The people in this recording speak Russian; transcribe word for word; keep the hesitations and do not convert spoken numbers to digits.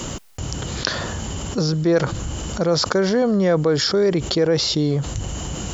сбер расскажи мне о большой реке россии